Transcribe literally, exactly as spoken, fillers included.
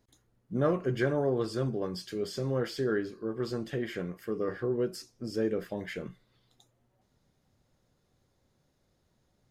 Note a general resemblance to a similar series representation for the Hurwitz zeta function.